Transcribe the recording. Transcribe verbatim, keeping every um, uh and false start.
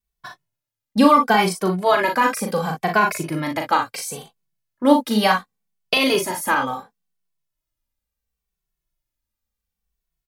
Julkaistu vuonna kaksituhattakaksikymmentäkaksi. Lukija Elisa Salo.